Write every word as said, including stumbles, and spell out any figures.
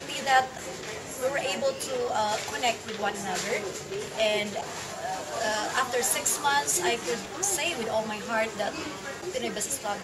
See that we were able to uh, connect with one another, and uh, after six months, I could say with all my heart that Pinoy Best Club